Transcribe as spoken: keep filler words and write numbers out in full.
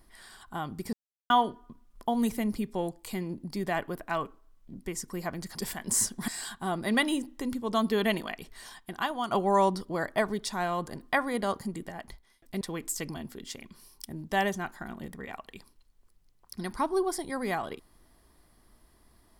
Um, because now only thin people can do that without basically having to come to defense. Um, and many thin people don't do it anyway. And I want a world where every child and every adult can do that and to weight stigma and food shame. And that is not currently the reality. And it probably wasn't your reality.